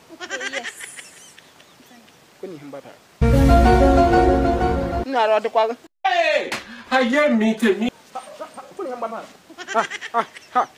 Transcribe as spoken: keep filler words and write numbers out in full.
Yes. When you butter. No, the quality. Hey, I am meeting me. Ah, ah, ah.